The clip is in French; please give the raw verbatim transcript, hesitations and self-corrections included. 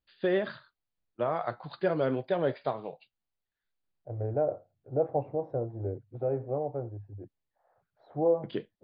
faire là à court terme et à long terme avec cet argent? Ah, mais là, là, franchement, c'est un dilemme. J'arrive vraiment pas à me décider. Soit Ok.